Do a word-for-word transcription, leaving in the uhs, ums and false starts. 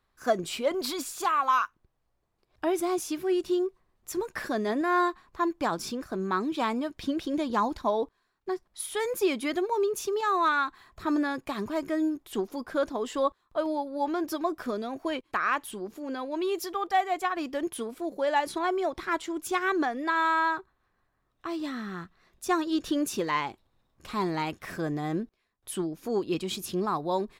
恨全吃下了。儿子和媳妇一听，怎么可能呢？他们表情很茫然，就频频的摇头。那孙子也觉得莫名其妙啊，他们呢赶快跟祖父磕头说，哎，我我们怎么可能会打祖父呢？我们一直都待在家里等祖父回来，从来没有踏出家门啊。哎呀，这样一听起来，看来可能祖父也就是秦老翁